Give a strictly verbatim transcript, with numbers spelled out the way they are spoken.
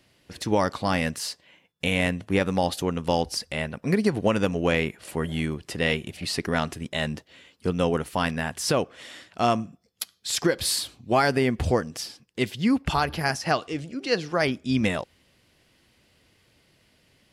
to our clients, and we have them all stored in the vaults. And I'm going to give one of them away for you today. If you stick around to the end, you'll know where to find that. So, um, scripts, why are they important? If you podcast, hell, if you just write email,